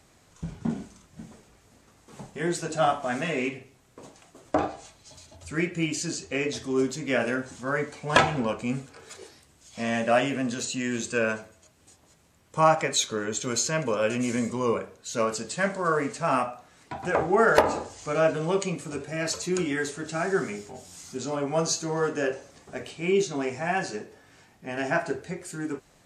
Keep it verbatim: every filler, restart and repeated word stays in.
Here's the top I made. Three pieces edge glued together, very plain looking. And I even just used uh, pocket screws to assemble it. I didn't even glue it. So it's a temporary top that worked, but I've been looking for the past two years for Tiger Maple. There's only one store that occasionally has it, and I have to pick through the